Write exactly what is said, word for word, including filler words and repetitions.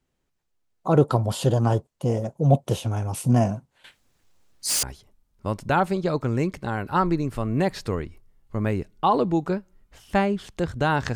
あるかもしれないって思ってしまいますね。Want daar vind je ook een link naar een aanbieding van Nextory, waarmee je alle boeken vijftig dagen